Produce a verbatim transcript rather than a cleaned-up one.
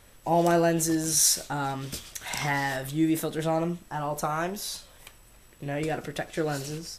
All my lenses um, have U V filters on them at all times. You know, you got to protect your lenses.